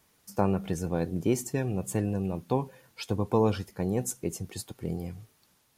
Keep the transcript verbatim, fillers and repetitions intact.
Неустанно призывает к действиям, нацеленным на то, чтобы положить конец этим преступлениям.